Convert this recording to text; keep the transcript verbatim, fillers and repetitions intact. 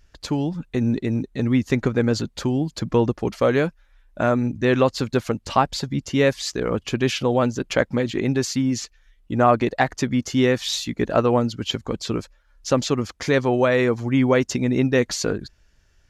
tool in, in, and we think of them as a tool to build a portfolio. Um, there are lots of different types of E T Fs. There are traditional ones that track major indices. You now get active E T Fs. You get other ones which have got sort of some sort of clever way of reweighting an index. So